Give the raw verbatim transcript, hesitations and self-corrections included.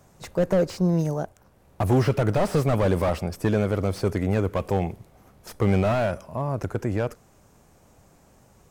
Это очень мило. А вы уже тогда осознавали важность? Или, наверное, все-таки нет, и потом, вспоминая, а, так это я...